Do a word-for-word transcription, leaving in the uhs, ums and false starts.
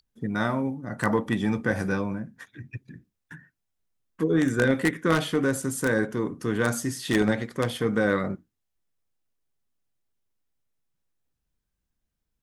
Final, acaba pedindo perdão, né? Pois é, o que que tu achou dessa série? Tu, tu já assistiu, né? O que que tu achou dela?